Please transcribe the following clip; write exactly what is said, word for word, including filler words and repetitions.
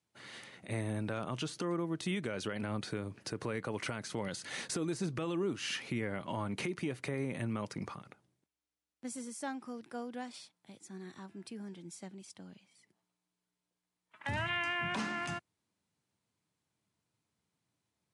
And uh, I'll just throw it over to you guys right now to, to play a couple tracks for us. So this is Bella Rouge here on K P F K and Melting Pot. This is a song called Gold Rush. It's on our album two hundred seventy Stories.